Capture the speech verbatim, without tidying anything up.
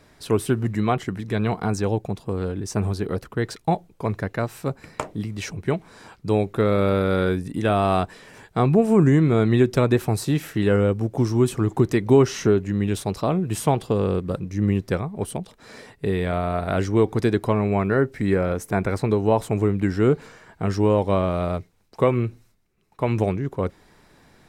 Sur le seul but du match, le but gagnant un zéro contre les San Jose Earthquakes en CONCACAF Ligue des Champions. Donc euh, il a un bon volume, milieu de terrain défensif. Il a beaucoup joué sur le côté gauche du milieu central, du centre bah, du milieu de terrain au centre, et euh, a joué aux côtés de Colin Warner. Puis euh, c'était intéressant de voir son volume de jeu, un joueur euh, comme comme vendu quoi.